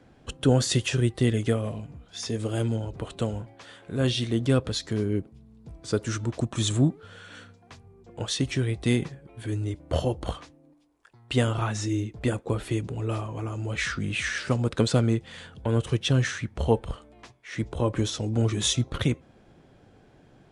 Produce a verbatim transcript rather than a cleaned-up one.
Surtout en sécurité, les gars, c'est vraiment important. Là, j'ai les gars parce que ça touche beaucoup plus vous. En sécurité, venez propre, bien rasé, bien coiffé. Bon là, voilà, moi je suis, je suis en mode comme ça, mais en entretien, je suis propre. Je suis propre, je sens bon, je suis prêt.